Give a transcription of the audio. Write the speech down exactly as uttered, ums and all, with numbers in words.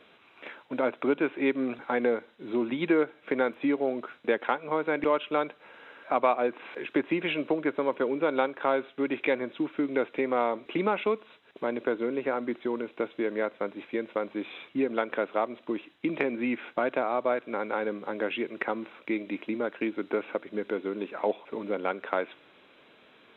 Und als drittes eben eine solide Finanzierung der Krankenhäuser in Deutschland. Aber als spezifischen Punkt jetzt nochmal für unseren Landkreis würde ich gerne hinzufügen das Thema Klimaschutz. Meine persönliche Ambition ist, dass wir im Jahr zwanzig vierundzwanzig hier im Landkreis Ravensburg intensiv weiterarbeiten an einem engagierten Kampf gegen die Klimakrise. Das habe ich mir persönlich auch für unseren Landkreis